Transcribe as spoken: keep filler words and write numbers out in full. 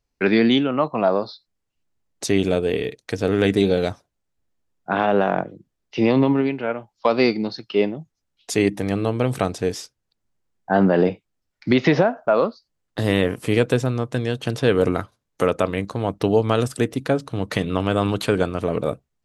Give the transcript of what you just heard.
Perdió el hilo, ¿no? Con la dos. Sí, la de que sale Lady Gaga. Ah, la... Tenía un nombre bien raro. Fue de no sé qué, ¿no? Sí, tenía un nombre en francés. Ándale. ¿Viste esa? ¿La dos? Eh, fíjate, esa no he tenido chance de verla, pero también como tuvo malas críticas, como que no me dan muchas ganas, la verdad.